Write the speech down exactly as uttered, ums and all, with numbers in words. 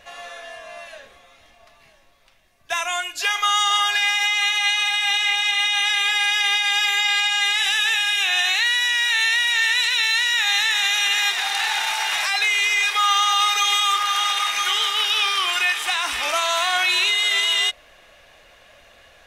در آن جمال علی مارو نور زهرایی